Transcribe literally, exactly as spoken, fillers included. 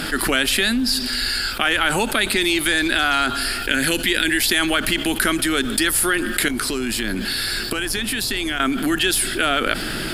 your questions. I, I hope I can even uh, help you understand why people come to a different conclusion. But it's interesting, um, we're just uh,